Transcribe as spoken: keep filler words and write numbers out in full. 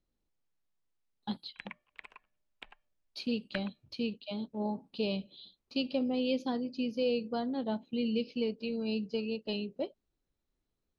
अच्छा, ठीक है ठीक है, ओके। ठीक है, मैं ये सारी चीजें एक बार ना रफली लिख लेती हूँ एक जगह कहीं पे।